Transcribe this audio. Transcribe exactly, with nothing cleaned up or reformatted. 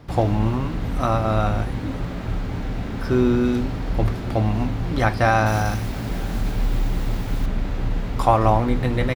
ผมเอ่อคือผมผมอยากจะขอร้องนิดนึงได้ไหม